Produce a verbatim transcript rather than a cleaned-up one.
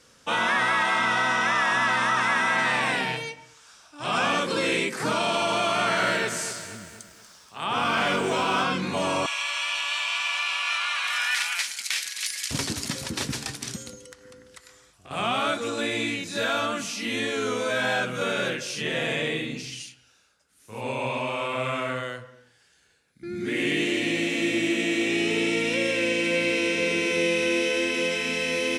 I, ugly chords, I want more. Ugly, don't you ever change for me.